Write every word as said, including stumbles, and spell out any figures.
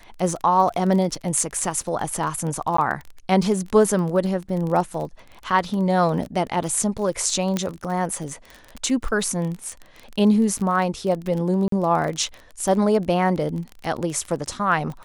as all eminent and successful assassins are, and his bosom would have been ruffled had he known that at a simple exchange of glances, two persons, in whose mind he had been looming large, suddenly abandoned, at least for the time,